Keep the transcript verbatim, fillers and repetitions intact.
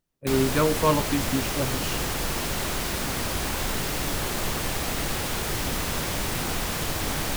الجو فيها لطيف مش وحش.